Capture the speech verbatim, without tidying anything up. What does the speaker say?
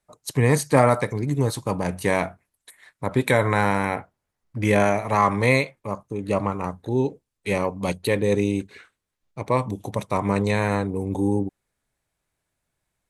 Sebenarnya secara teknik juga suka baca, tapi karena dia rame waktu zaman aku, ya baca dari apa buku pertamanya, nunggu